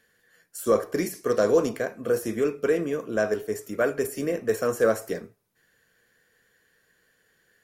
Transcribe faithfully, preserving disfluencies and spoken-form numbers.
Su actriz protagónica recibió el premio la del Festival de Cine de San Sebastián.